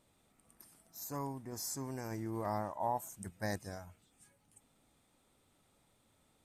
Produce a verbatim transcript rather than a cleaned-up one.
So the sooner you are off the better.